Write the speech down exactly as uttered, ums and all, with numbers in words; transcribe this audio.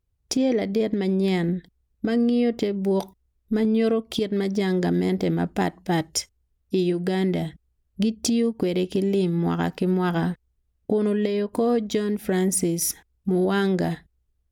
Tye ladit manyen ma ngiyo te buk ma nyuto kit ma jang gamente mapat pat i Uganda gitiyo kwede ki lim mwaka ki mwaka kun oleo ko John Francis Muwanga.